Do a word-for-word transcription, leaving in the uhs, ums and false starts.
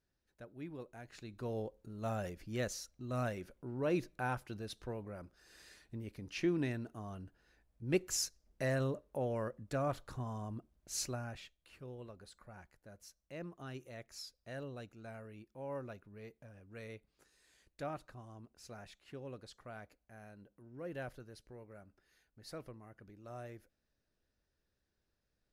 that we will actually go live. Yes, live right after this program. And you can tune in on mixlr.com slash Ceol Crack. That's M I X L like Larry or like Ray, uh, Ray dot com slash Ceol Crack. And right after this program, myself and Mark will be live